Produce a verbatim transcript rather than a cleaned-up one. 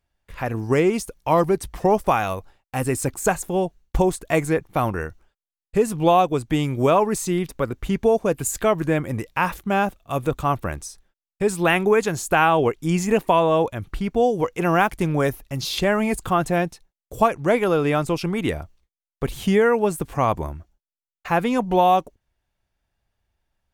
had raised Arvid's profile as a successful post-exit founder. His blog was being well received by the people who had discovered him in the aftermath of the conference. His language and style were easy to follow, and people were interacting with and sharing his content quite regularly on social media. But here was the problem. Having a blog